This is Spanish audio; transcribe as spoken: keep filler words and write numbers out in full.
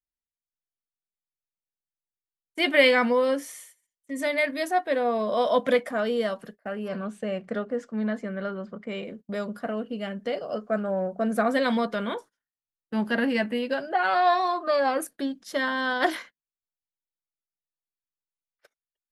Sí, pero digamos, sí soy nerviosa, pero o o precavida o precavida, no sé, creo que es combinación de los dos porque veo un carro gigante, o cuando cuando estamos en la moto, ¿no? Veo un carro gigante y digo: "No, me va a despichar".